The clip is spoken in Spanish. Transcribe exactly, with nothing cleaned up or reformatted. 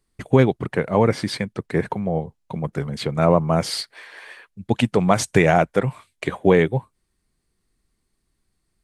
el juego, porque ahora sí siento que es como, como te mencionaba, más, un poquito más teatro que juego.